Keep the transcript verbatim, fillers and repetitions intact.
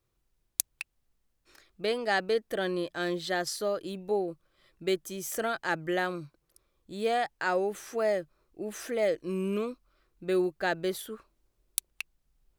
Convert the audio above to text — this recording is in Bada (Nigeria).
Benga betrani anja so ibo beti sran ablam ye a wofue ufle nnu be wuka besu.